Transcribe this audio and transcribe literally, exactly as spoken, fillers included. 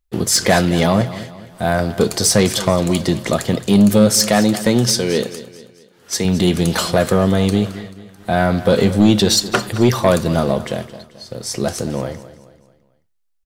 it would scan the eye, um, but to save time we did like an inverse scanning thing, so it seemed even cleverer maybe. Um, but if we just if we hide the null object, so it's less annoying.